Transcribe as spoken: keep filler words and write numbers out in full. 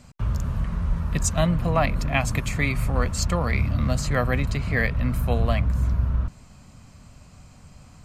It's unpolite to ask a tree for its story unless you are ready to hear it in full length.